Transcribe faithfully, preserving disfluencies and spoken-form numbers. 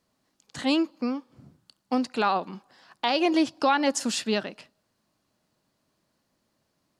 Trinken und Glauben. Eigentlich gar nicht so schwierig.